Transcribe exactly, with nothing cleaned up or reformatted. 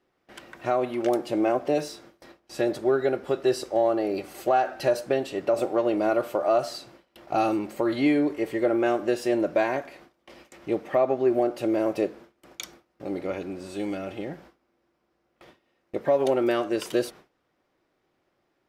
how you want to mount this. Since we're going to put this on a flat test bench, it doesn't really matter for us. Um, for you, if you're going to mount this in the back, you'll probably want to mount it, let me go ahead and zoom out here. You'll probably want to mount this this